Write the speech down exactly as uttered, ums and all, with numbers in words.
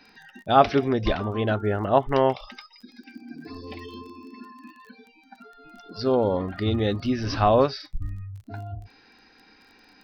Ja, pflücken wir die Amarena-Beeren auch noch. So, gehen wir in dieses Haus.